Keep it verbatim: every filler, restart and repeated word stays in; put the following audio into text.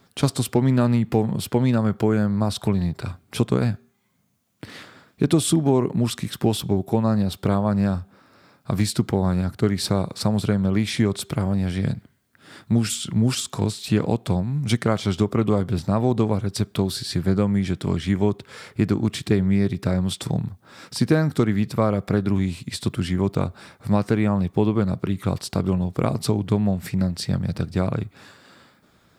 Často spomínaný, po, spomíname pojem maskulinita. Čo to je? Je to súbor mužských spôsobov konania, správania a vystupovania, ktorý sa samozrejme líši od správania žien. Muž, mužskosť je o tom, že kráčaš dopredu aj bez návodov a receptov, si si vedomý, že tvoj život je do určitej miery tajomstvom. Si ten, ktorý vytvára pre druhých istotu života v materiálnej podobe, napríklad stabilnou prácou, domom, financiami a tak ďalej.